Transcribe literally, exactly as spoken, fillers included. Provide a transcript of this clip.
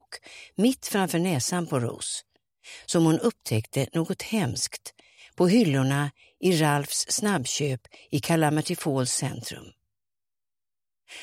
mitt framför näsan på Rose, som hon upptäckte något hemskt på hyllorna i Ralphs snabbköp i Calamity Falls centrum.